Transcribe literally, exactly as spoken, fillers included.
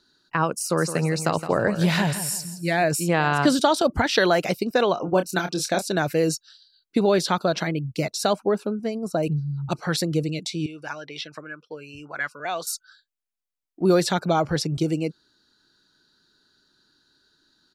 outsourcing your self-worth. Yes. Yes. Yeah. Because there's also pressure. Like, I think that a lot, what's not discussed enough is people always talk about trying to get self-worth from things like mm-hmm. a person giving it to you, validation from an employee, whatever else. We always talk about a person giving it